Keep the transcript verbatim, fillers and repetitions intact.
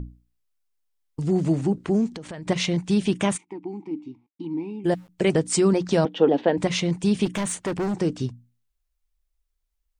w w w punto fantascientificast punto it. Email redazione chiocciola fantascientificast punto it.